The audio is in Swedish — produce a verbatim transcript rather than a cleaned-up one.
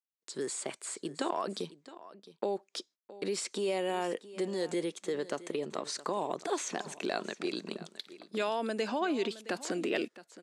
vi sätts idag. Och riskerar det nya direktivet att rent av skada svensk lönebildning? Ja, men det har ju riktats en del